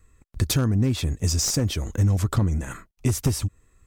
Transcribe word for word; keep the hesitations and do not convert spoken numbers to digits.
Determination is essential in overcoming them. It's this